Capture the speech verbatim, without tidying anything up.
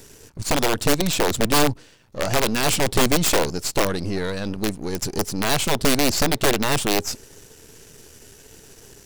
of some of our T V shows. We do uh, have a national T V show that's starting here, and we've, it's, it's national T V, syndicated nationally. It's